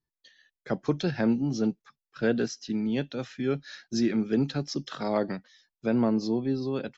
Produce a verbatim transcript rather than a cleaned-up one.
Kaputte Hemden sind prädestiniert dafür, sie im Winter zu tragen, wenn man sowieso etwas